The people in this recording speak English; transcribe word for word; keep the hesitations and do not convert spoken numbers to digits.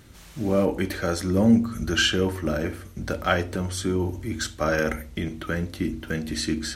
Well, it has long the shelf life. The items will expire in twenty twenty-six.